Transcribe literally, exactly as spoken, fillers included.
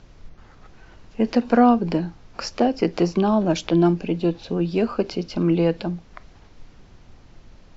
Это правда. Кстати, ты знала, что нам придется уехать этим летом?